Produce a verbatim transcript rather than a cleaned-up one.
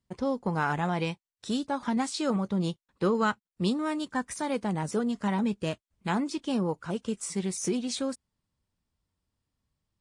瞳子が現れ、聞いた話をもとに、童話、民話に隠された謎に絡めて、難事件を解決する推理小説。